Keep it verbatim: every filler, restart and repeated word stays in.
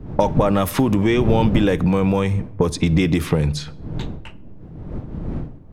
Okpa na food wey wan be like moi moi, but e dey different.